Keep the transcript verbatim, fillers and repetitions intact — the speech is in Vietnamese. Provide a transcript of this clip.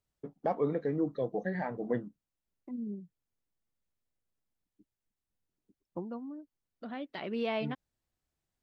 đáp ứng được cái nhu cầu của khách hàng của mình. Ừ. Cũng đúng á. Tôi thấy tại bê a Ừ. nó